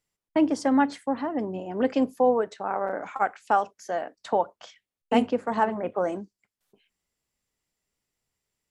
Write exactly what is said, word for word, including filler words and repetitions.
Thank you so much for having me. I'm looking forward to our heartfelt uh, talk. Thank you for having me, Pauline.